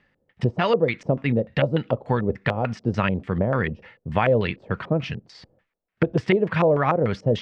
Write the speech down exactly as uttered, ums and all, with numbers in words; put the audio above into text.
To celebrate something that doesn't accord with God's design for marriage violates her conscience. But the state of Colorado says